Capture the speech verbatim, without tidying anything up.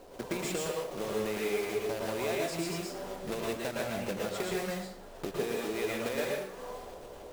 el piso, donde está la hemodiálisis, donde están las internaciones. Ustedes pudieron ver